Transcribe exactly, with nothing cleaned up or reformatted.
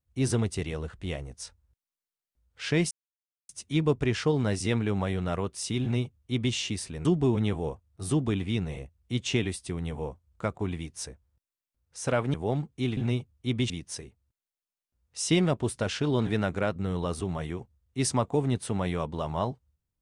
и заматерелых пьяниц. шесть. Ибо пришел на землю мою народ сильный и бесчисленный. Зубы у него, зубы львиные, и челюсти у него, как у львицы. Сравнивом и львиной, и бесчисленной. семь. Опустошил он виноградную лозу мою, и смоковницу мою обломал,